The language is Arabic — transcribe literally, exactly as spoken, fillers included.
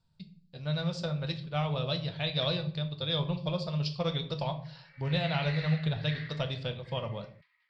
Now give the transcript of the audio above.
ان انا مثلا مالكش دعوه باي حاجه او ايا كان بطريقه، اقول لهم خلاص انا مش هخرج القطعه بناء على ان انا ممكن احتاج القطعه دي في في اقرب وقت.